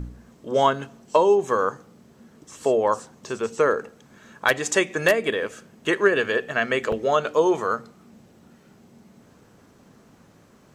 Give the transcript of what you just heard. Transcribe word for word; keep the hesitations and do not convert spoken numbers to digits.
one over four to the third. I just take the negative, get rid of it, and I make a one over